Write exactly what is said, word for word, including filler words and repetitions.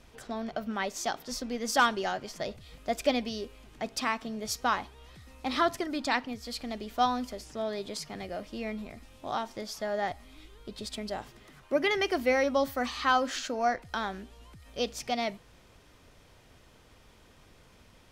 clone of myself. This will be the zombie, obviously, that's going to be attacking the spy. And how it's going to be attacking is just going to be falling, so it's slowly just going to go here and here. We'll off this so that it just turns off. We're going to make a variable for how short um, it's going to